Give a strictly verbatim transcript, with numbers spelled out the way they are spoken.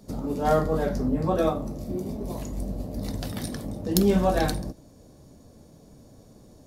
Mudarboda kunyemoda. Tenyemoda.